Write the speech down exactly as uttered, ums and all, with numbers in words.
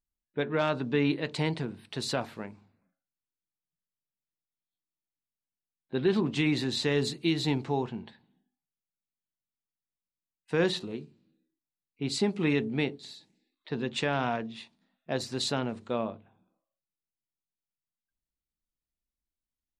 but rather be attentive to suffering. The little Jesus says is important. Firstly, he simply admits to the charge as the Son of God.